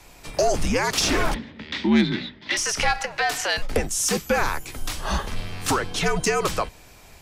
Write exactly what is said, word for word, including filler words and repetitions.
all the action. Who is this? This is Captain Benson. And sit back for a countdown of the